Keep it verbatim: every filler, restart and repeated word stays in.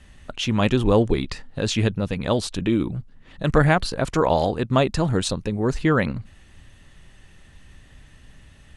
But she might as well wait, as she had nothing else to do, and perhaps, after all, it might tell her something worth hearing.